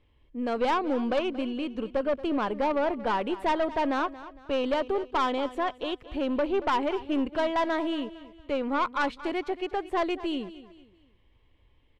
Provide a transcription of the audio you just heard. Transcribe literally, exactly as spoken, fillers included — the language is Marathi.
नव्या मुंबई दिल्ली द्रुतगती मार्गावर गाडी चालवताना पेल्यातून पाण्याचा एक थेंबही बाहेर हिंदकळला नाही, तेव्हा आश्चर्यचकितच झाली ती.